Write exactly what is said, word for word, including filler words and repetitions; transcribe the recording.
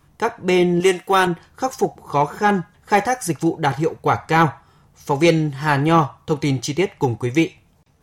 các bên liên quan khắc phục khó khăn, khai thác dịch vụ đạt hiệu quả cao. Phóng viên Hà Nho thông tin chi tiết cùng quý vị.